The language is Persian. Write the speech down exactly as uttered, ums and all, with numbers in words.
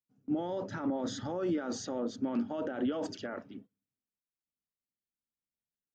ما تماسهایی از سازمانها دریافت کردیم.